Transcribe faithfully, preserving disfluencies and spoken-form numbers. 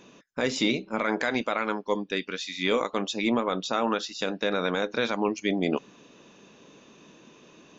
Així, arrencant i parant amb compte i precisió, aconseguim avançar una seixantena de metres amb uns vint minuts.